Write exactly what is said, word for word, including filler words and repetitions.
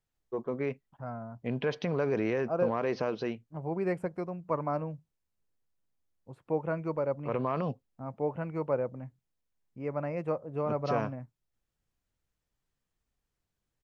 तो क्योंकि हाँ। इंटरेस्टिंग लग रही है अरे तुम्हारे हिसाब से ही। वो भी देख सकते हो तुम, परमाणु। उस पोखरण के ऊपर है अपनी। परमाणु। हाँ, पोखरण के ऊपर है अपने। ये बनाई है जॉ, जॉन अच्छा। अब्राहम ने।